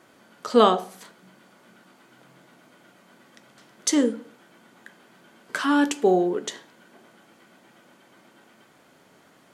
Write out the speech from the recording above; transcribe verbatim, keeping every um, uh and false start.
cloth. Two, cardboard.